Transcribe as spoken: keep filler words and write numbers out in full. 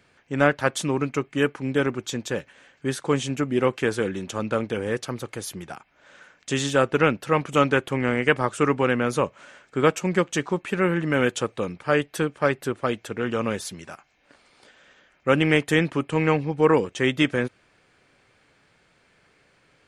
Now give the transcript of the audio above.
이날 다친 오른쪽 귀에 붕대를 붙인 채 위스콘신주 미러키에서 열린 전당대회에 참석했습니다. 지지자들은 트럼프 전 대통령에게 박수를 보내면서 그가 총격 직후 피를 흘리며 외쳤던 파이트 파이트 파이트를 연호했습니다. 러닝메이트인 부통령 후보로 제이디 벤